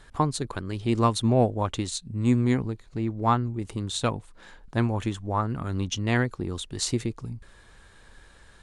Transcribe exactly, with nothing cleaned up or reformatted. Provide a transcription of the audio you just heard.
Consequently, he loves more what is numerically one with himself than what is one only generically or specifically.